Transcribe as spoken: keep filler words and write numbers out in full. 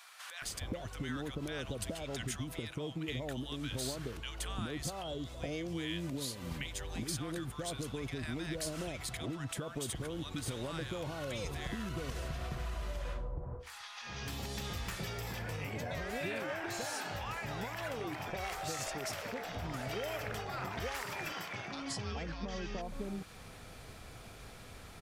Best in North America, North America battle to keep the trophy at home in Columbus. No ties, no ties only, only wins. wins. Major League Major Soccer League versus Liga M X. League Cup returns to Columbus, Columbus Ohio. Be there. Be there. Miley Kaufman for sixty-one. Wow. I'm Miley Kaufman.